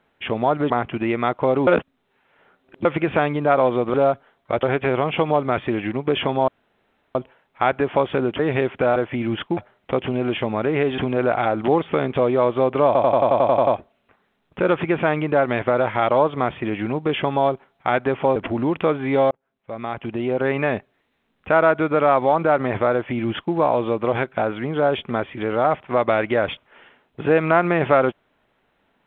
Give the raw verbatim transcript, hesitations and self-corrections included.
شمال به محدوده مکارو برسد. ترافیک سنگین در آزادراه و راه تهران شمال مسیر جنوب به شمال حد فاصله توی هفده فیروزکوه تا تونل شماره هجده تونل البرز تا انتهای آزادراه. ترافیک سنگین در محور هراز مسیر جنوب به شمال حد فاصله پولور تا زیار و محدوده رینه. تردد روان در محور فیروزکوه و آزادراه قزوین رشت مسیر رفت و برگشت. ضمناً محور